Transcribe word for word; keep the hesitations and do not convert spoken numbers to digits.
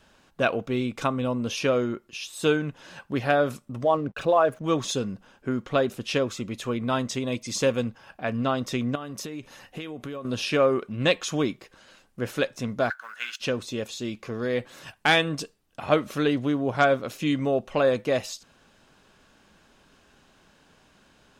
that will be coming on the show soon. We have one Clive Wilson, who played for Chelsea between nineteen eighty-seven and nineteen ninety. He will be on the show next week, reflecting back on his Chelsea F C career. And hopefully we will have a few more player guests